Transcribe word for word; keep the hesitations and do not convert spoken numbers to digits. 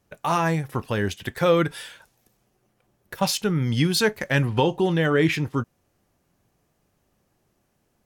I for players to decode, custom music and vocal narration for